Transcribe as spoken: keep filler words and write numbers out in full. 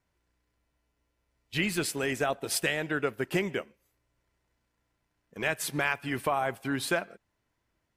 Jesus lays out the standard of the kingdom, and that's Matthew five through seven.